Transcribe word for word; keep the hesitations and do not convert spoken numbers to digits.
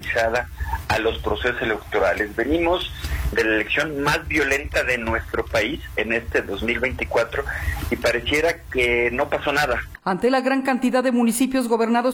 a los procesos electorales. Venimos de la elección más violenta de nuestro país en este dos mil veinticuatro y pareciera que no pasó nada. Ante la gran cantidad de municipios gobernados